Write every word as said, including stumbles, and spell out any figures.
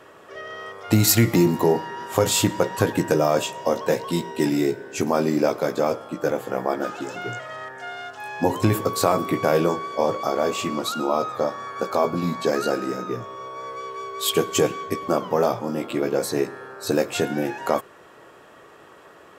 तीसरी टीम को फर्शी पत्थर की तलाश और तहकीक के लिए शुमाली इलाका जात की तरफ रवाना किया गया। मुख्तलिफ अक़साम की टाइलों और आराइशी मसनूआत का तकाबली जायज़ा लिया गया। स्ट्रक्चर इतना बड़ा होने की वजह से सिलेक्शन में काफ़ी